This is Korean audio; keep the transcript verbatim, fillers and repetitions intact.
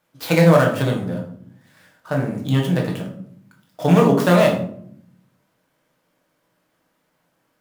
책에서 말하는 최근입니다. 한 이 년쯤 됐겠죠. 건물 옥상에